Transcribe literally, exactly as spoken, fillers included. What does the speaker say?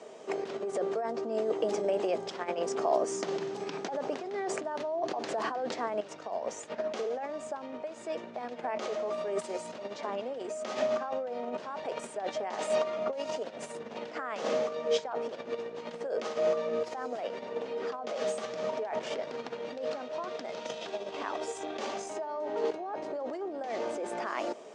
is a brand new intermediate Chinese course. At the beginner's level of the Hello Chinese course, we learn some basic and practical phrases in Chinese, covering topics such as greetings, time, shopping, food, family, hobbies, direction, make an appointment, and house. So, what will we learn this time?